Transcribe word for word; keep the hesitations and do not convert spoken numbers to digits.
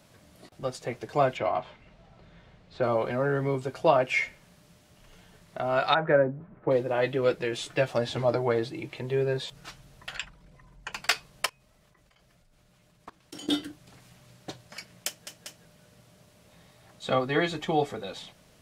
let's take the clutch off. So in order to remove the clutch, uh, I've got a way that I do it. There's definitely some other ways that you can do this. So there is a tool for this.